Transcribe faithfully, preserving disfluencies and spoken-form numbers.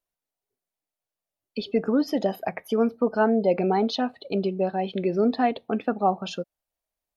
Ich begrüße das Aktionsprogramm der Gemeinschaft in den Bereichen Gesundheit und Verbraucherschutz.